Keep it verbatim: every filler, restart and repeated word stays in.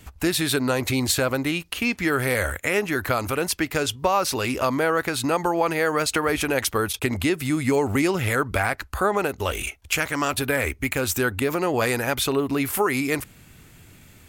This is in nineteen seventy. Keep your hair and your confidence because Bosley, America's number one hair restoration experts, can give you your real hair back permanently. Check them out today because they're giving away an absolutely free information.